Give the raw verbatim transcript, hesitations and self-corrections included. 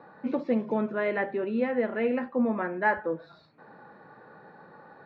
en contra de la teoría de reglas como mandatos.